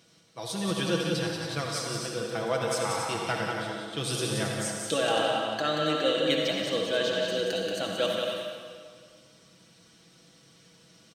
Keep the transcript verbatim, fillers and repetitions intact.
老师，你有觉得听起来像是那个台湾的茶店，大概就是这个样子？对啊，刚刚那个边讲的时候，我就在想，这个感觉上比较